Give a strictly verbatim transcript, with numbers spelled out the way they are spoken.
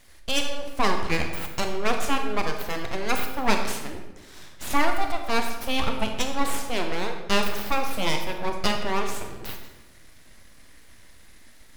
Ian Philpott and Richard Middleton in this collection show the diversity of the English humour as associated with decorations.